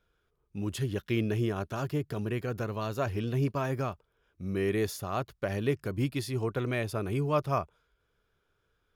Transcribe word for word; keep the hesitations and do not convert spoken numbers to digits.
مجھے یقین نہیں آتا کہ کمرے کا دروازہ ہل نہیں پائے گا۔ میرے ساتھ پہلے کبھی کسی ہوٹل میں ایسا نہیں ہوا تھا۔